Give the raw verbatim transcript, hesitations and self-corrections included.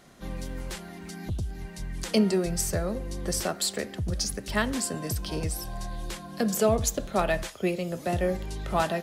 In doing so, the substrate, which is the canvas in this case, absorbs the product, creating a better product